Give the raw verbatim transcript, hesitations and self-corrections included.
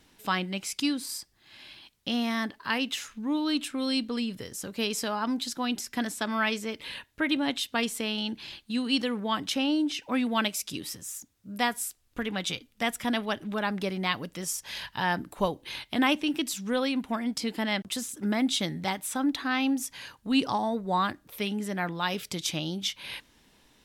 find an excuse. And I truly, truly believe this. Okay, so I'm just going to kind of summarize it pretty much by saying you either want change or you want excuses. That's pretty much it. That's kind of what, what I'm getting at with this um, quote. And I think it's really important to kind of just mention that sometimes we all want things in our life to change.